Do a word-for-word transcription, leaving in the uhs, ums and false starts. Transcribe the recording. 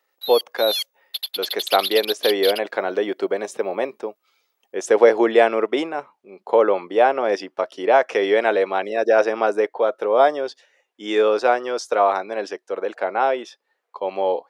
podcast, los que están viendo este video en el canal de YouTube en este momento. Este fue Julián Urbina, un colombiano de Zipaquirá que vive en Alemania ya hace más de cuatro años y dos años trabajando en el sector del cannabis como